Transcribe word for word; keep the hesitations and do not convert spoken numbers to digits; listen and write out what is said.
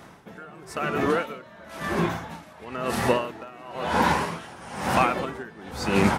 On the side of the road. One of above five hundred we've seen.